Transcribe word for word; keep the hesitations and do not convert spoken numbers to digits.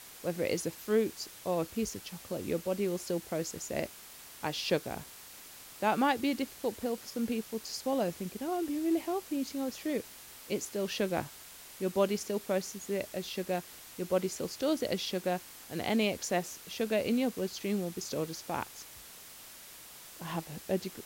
whether it is a fruit or a piece of chocolate, your body will still process it as sugar. That might be a difficult pill for some people to swallow, thinking, oh, I'm being really healthy eating all this fruit. It's still sugar. Your body still processes it as sugar. Your body still stores it as sugar, and any excess sugar in your bloodstream will be stored as fat. I have a, a,